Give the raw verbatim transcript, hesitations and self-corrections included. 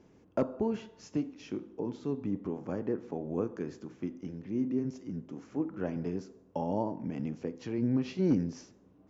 A push stick should also be provided for workers to feed ingredients into food grinders or manufacturing machines.